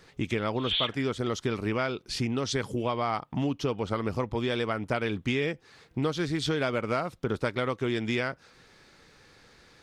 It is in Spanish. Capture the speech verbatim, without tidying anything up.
y que en algunos partidos en los que el rival, si no se jugaba mucho, pues a lo mejor podía levantar el pie. No sé si eso era verdad, pero está claro que hoy en día